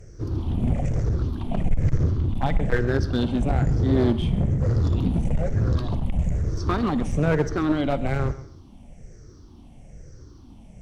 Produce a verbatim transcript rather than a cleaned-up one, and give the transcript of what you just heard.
I can hear this fish. He's not huge. It's fighting like a snook. It's coming right up now.